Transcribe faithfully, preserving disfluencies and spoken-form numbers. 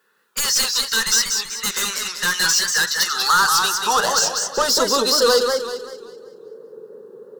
Executar esse bug devemos entrar na cidade de Las Venturas, pois o bug só vai...